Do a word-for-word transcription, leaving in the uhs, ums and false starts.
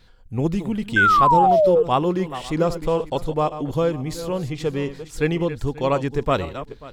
নদীগুলিকে সাধারণত পাললিক শিলাস্তর অথবা উভয়ের মিশ্রণ হিসেবে শ্রেণীবদ্ধ করা যেতে পারে।